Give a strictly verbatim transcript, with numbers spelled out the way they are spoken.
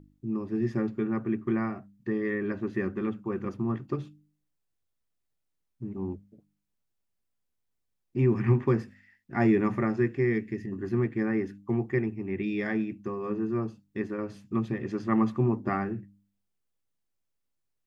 No sé si sabes cuál es la película de la Sociedad de los Poetas Muertos. No. Y bueno, pues hay una frase que, que siempre se me queda y es como que la ingeniería y todas esas, esas, no sé, esas ramas como tal,